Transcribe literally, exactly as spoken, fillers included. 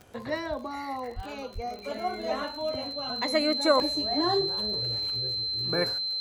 Asa YouTube. Best.